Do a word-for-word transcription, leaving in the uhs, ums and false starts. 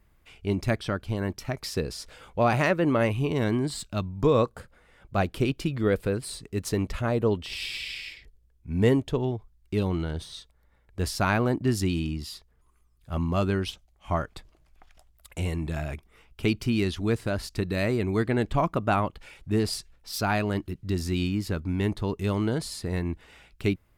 in Texarkana, Texas. Well, I have in my hands a book by K T Griffiths. It's entitled Shh, Mental Illness, the Silent Disease, A Mother's Heart. And uh, K T is with us today, and we're going to talk about this silent disease of mental illness. And K T,